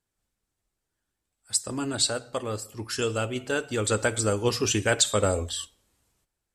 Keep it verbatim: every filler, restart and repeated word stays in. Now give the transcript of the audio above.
Està amenaçat per la destrucció d'hàbitat i els atacs de gossos i gats ferals.